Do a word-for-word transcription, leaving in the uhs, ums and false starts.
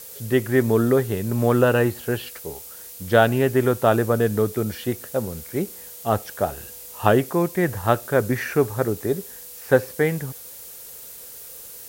Degree মূল্যহীন, মোল্লারাই শ্রেষ্ঠ, জানিয়ে দিল তালেবানের নতুন শিক্ষামন্ত্রী আজকাল। হাইকোর্টে ধাক্কা বিশ্বভারতীর, সাসপেন্ড